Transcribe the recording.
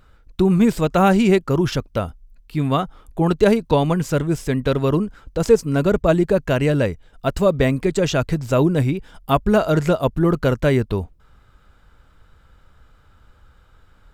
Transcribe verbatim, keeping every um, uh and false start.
तुम्ही स्वतःही हे करू शकता किंवा कोणत्याही कॉमन सर्व्हिस सेंटरवरून तसेच नगरपालिका कार्यालय अथवा बँकेच्या शाखेत जाऊनही आपला अर्ज अपलोड करता येतो.